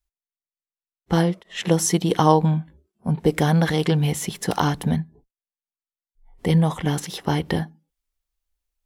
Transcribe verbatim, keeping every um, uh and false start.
Bald schloss sie die Augen und begann regelmäßig zu atmen. Dennoch las ich weiter.